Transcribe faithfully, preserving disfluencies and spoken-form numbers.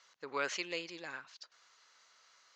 The worthy lady laughed.